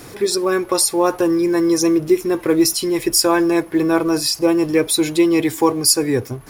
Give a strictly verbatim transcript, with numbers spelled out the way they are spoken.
Мы призываем посла Танина незамедлительно провести неофициальное пленарное заседание для обсуждения реформы Совета.